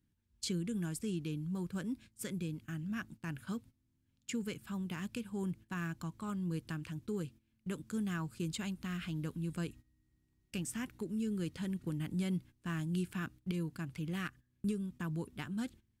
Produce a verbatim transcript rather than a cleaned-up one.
Chứ đừng nói gì đến mâu thuẫn dẫn đến án mạng tàn khốc. Chu Vệ Phong đã kết hôn và có con mười tám tháng tuổi. Động cơ nào khiến cho anh ta hành động như vậy? Cảnh sát cũng như người thân của nạn nhân và nghi phạm đều cảm thấy lạ. Nhưng Tào Bội đã mất.